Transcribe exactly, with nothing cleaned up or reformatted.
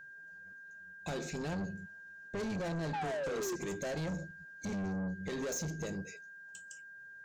Al final, Pei gana el puesto de secretaria y Lu el de asistente.